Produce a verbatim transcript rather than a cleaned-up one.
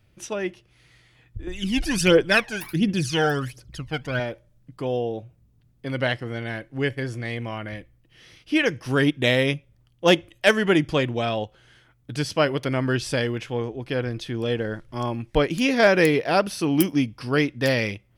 It's like he deserved that. De- he deserved to put that goal in the back of the net with his name on it. He had a great day. Like, everybody played well, despite what the numbers say, which we'll we'll get into later. Um, but he had a absolutely great day.